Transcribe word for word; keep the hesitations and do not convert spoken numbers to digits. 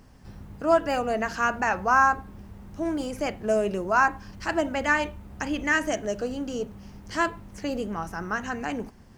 รวดเร็วเลยนะคะแบบว่าพรุ่งนี้เสร็จเลยหรือว่าถ้าเป็นไปได้อาทิตย์หน้าเสร็จเลยก็ยิ่งดีถ้าคลินิกหมอสามารถทำได้หนู